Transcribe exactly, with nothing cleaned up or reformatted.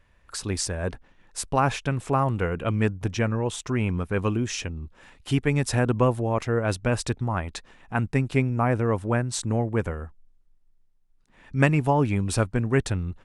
Huxley said, splashed and floundered amid the general stream of evolution, keeping its head above water as best it might, and thinking neither of whence nor whither. Many volumes have been written